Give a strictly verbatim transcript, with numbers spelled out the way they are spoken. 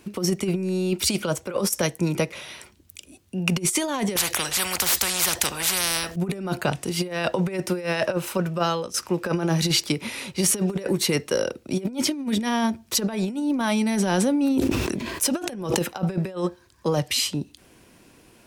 pozitivní příklad pro ostatní, tak kdy si Láďa řekl, že mu to stojí za to, že bude makat, že obětuje fotbal s klukama na hřišti, že se bude učit. Je v něčem možná třeba jiný, má jiné zázemí? Co byl ten motiv, aby byl lepší?